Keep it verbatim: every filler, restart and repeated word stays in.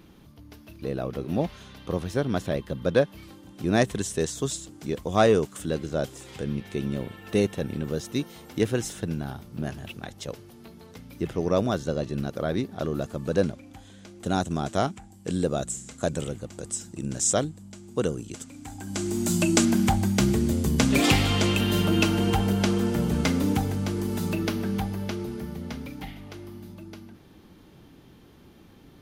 ሌላው ደግሞ ፕሮፌሰር መሳይ ከበደ ዩናይትድ ስቴትስ ውስጥ የኦሃዮ ክፍለ ግዛት በሚገኘው ዴይተን ዩኒቨርሲቲ የፍልስፍና መምህር ናቸው። የፕሮግራሙ አዘጋጅና አቅራቢ አሉላ ከበደ ነው። ትናንት ማታ እልባት ካደረገበት ይነሳል። ወደ ውይይቱ